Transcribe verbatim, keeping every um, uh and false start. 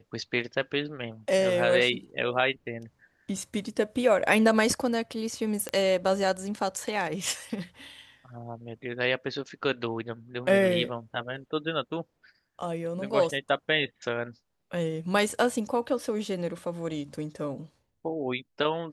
O espírito é peso mesmo. Eu, É, eu acho ralei- eu já entendo. que espírito é pior. Ainda mais quando é aqueles filmes é, baseados em fatos reais. Ah, meu Deus, aí a pessoa fica doida. Deus me É. livre, tá vendo? Tô dizendo a tu. Ai, eu não Não gosto nem gosto. de estar pensando. É, mas assim, qual que é o seu gênero favorito, então? Pô, então